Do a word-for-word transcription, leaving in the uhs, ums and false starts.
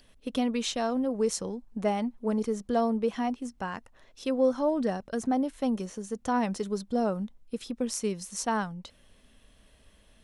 He can be shown a whistle, then, when it is blown behind his back, he will hold up as many fingers as the times it was blown, if he perceives the sound.